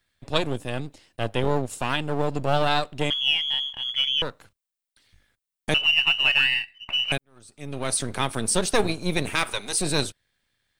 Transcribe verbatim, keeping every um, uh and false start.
played with him that they were fine to roll the ball out game work. And in the Western Conference, such that we even have them. This is as